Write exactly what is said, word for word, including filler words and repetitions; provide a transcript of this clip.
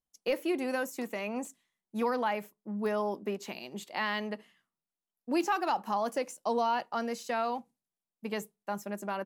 If you do those two things, your life will be changed. And we talk about politics a lot on this show because that's what it's about at